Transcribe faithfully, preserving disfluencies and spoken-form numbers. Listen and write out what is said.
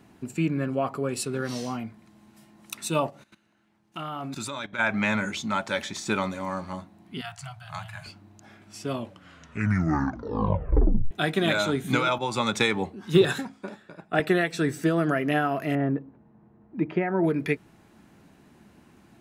and feed and then walk away so they're in a line. So, um, so it's not like bad manners not to actually sit on the arm, huh? Yeah, it's not bad okay. manners. So, anyway, I can yeah, actually feel, no elbows on the table. Yeah, I can actually feel him right now, and the camera wouldn't pick